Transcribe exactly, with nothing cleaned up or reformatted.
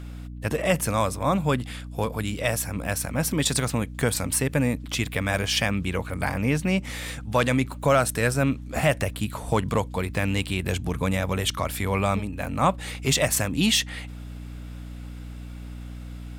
Tehát egyszerűen az van, hogy, hogy, hogy így eszem, eszem, eszem, és csak azt mondom, hogy köszönöm szépen, én csirkemerre sem bírok ránézni, vagy amikor azt érzem hetekig, hogy brokkolit ennék édesburgonyával és karfiollal minden nap, és eszem is,